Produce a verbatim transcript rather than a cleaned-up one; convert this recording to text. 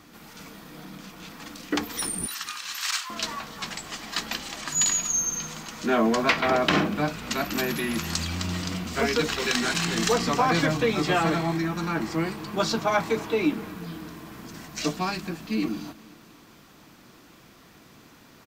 No, well, that, uh, that, that may be very what's difficult the, in that case. What's the five fifteen, Charlie? On the other line, sorry? What's the five fifteen? The five fifteen?